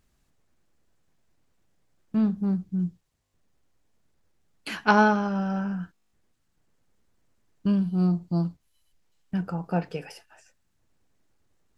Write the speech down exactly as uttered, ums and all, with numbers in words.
うん、うん、うん。ああ、うん、うん、うん。なんかわかる気がします。